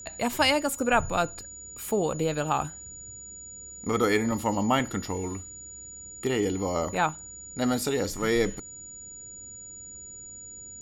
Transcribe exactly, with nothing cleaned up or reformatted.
Jag, jag är ganska bra på att få det jag vill ha. Men då är det någon form av mind control grej eller vad? Ja. Nej men seriöst, vad är...